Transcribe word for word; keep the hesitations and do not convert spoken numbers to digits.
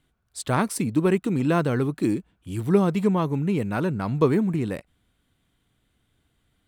Stocks இதுவரைக்கும் இல்லாத அளவுக்கு இவ்ளோ அதிகமாகும்னு என்னால நம்பவே முடியல.